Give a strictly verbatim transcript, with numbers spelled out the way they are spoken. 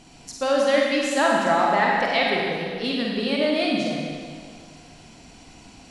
Suppose there'd be some drawback to everything, even being an engine.